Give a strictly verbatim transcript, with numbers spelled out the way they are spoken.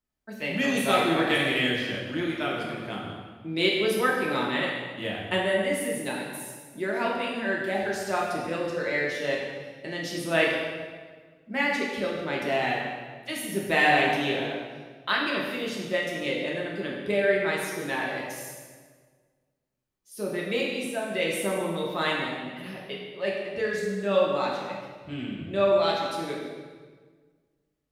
Poor thing, I Really thought we were getting an airship, really thought it was gonna come. Mig was working on it, Yeah. and then this is nuts. You're helping her get her stuff to build her airship, and then she's like, "Magic killed my dad. This is a bad idea. I'm gonna finish inventing it, and then I'm gonna bury my schematics so that maybe someday someone will find them." And I it like, there's no logic. Hmm. No logic to it.